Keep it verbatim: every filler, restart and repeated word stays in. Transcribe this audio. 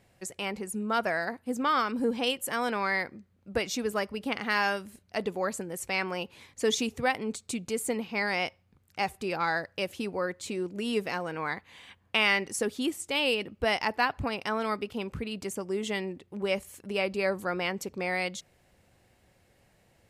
and his mother, his mom, who hates Eleanor, but she was like, we can't have a divorce in this family. So she threatened to disinherit F D R if he were to leave Eleanor. And so he stayed, but at that point, Eleanor became pretty disillusioned with the idea of romantic marriage.